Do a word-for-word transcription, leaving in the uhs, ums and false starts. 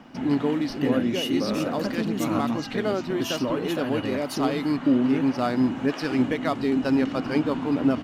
Goalies in der Liga ist. Und ausgerechnet gegen Markus Keller natürlich das Duell, da wollte er zeigen, gegen seinen letztjährigen Backup, den dann ja verdrängt aufgrund einer